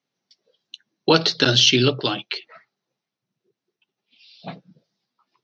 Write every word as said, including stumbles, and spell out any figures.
What does she look like?